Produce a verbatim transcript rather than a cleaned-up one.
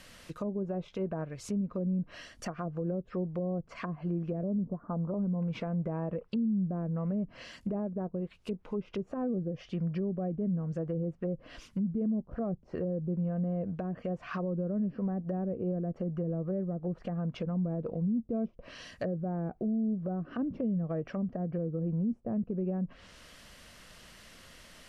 گذشته بررسی می‌کنیم، تحولات رو با تحلیلگرانی که همراه ما میشن در این برنامه. در دقایقی که پشت سر گذاشتیم جو بایدن نامزد حزب دموکرات به میان برخی از هوادارانش اومد در ایالت دلاور و گفت که همچنان باید امید داشت و او و همچنین آقای ترامپ در جایگاهی نیستند که بگن